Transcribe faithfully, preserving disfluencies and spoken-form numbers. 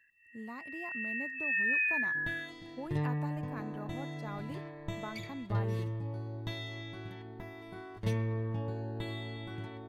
ᱞᱟᱡᱽ ᱨᱮᱭᱟᱜ ᱢᱮᱱᱮᱫ ᱫᱚ ᱦᱳᱭᱳᱜ ᱠᱟᱱᱟ ᱠᱷᱳᱭ ᱟᱛᱟ ᱞᱮᱠᱟᱱ ᱨᱚᱦᱚᱲ ᱪᱟᱣᱞᱮ ᱵᱟᱝᱠᱷᱟᱱ ᱵᱟᱨᱞᱤ ᱾